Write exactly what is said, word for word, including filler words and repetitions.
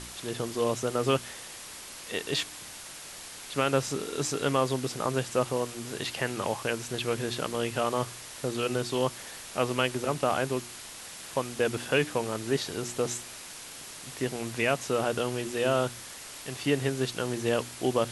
nicht und sowas sind. Also ich, ich meine, das ist immer so ein bisschen Ansichtssache und ich kenne auch jetzt nicht wirklich Amerikaner persönlich so. Also mein gesamter Eindruck von der Bevölkerung an sich ist, dass deren Werte halt irgendwie sehr, in vielen Hinsichten irgendwie sehr oberflächlich